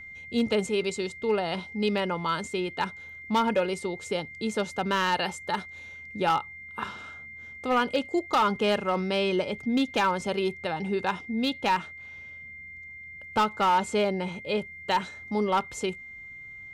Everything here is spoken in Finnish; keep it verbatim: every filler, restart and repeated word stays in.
intensiivisyys tulee nimenomaan siitä mahdollisuuksien isosta määrästä ja tavallaan ei kukaan kerro meille, että mikä on se riittävän hyvä, mikä takaa sen, että mun lapsi